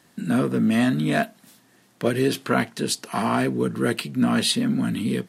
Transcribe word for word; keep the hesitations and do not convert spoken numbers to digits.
know the man yet, but his practiced eye would recognize him when he